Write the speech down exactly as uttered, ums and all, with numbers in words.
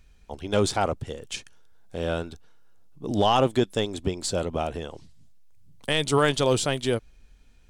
He knows how to pitch. And a lot of good things being said about him. And Jurrangelo Saint Just.